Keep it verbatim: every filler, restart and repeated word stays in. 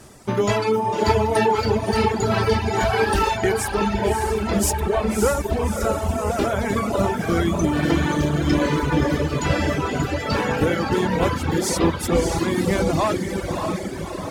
Go. It's the most wonderful time of the year. There'll be much mistletoeing and hugging